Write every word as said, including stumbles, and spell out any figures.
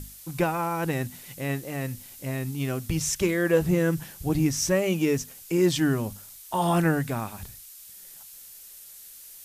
God and and and and you know be scared of him. What he is saying is, Israel, honor God.